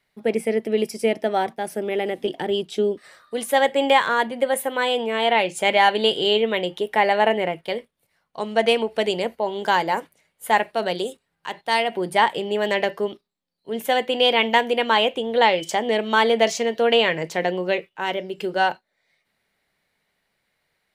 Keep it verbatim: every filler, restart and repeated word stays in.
പരിസരത്ത് വിളിച്ചു ചേർത്ത വാർത്താ സമ്മേളനത്തിൽ അറിയിച്ചു. ഉത്സവത്തിന്റെ ആദ്യ ദിവസമായ ഞായറാഴ്ച രാവിലെ ഏഴ് മണിക്ക് കലവറ നിറയ്ക്കൽ, ഒമ്പത് മുപ്പതിന് പൊങ്കാല, സർപ്പബലി, അത്താഴപൂജ എന്നിവ നടക്കും. ഉത്സവത്തിന്റെ രണ്ടാം ദിനമായ തിങ്കളാഴ്ച നിർമ്മാല്യ ദർശനത്തോടെയാണ് ചടങ്ങുകൾ ആരംഭിക്കുക.